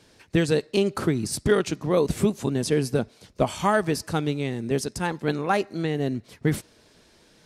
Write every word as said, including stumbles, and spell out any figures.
There's an increase, spiritual growth, fruitfulness. There's the, the harvest coming in. There's a time for enlightenment and refreshment.